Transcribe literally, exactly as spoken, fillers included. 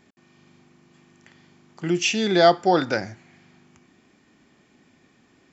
включи леопольда